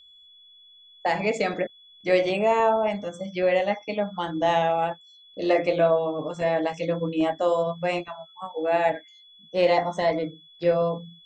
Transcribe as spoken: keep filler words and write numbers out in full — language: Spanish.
Sabes que siempre yo llegaba, entonces yo era la que los mandaba, la que los, o sea, la que los unía a todos, venga, vamos a jugar. Era, o sea, yo, yo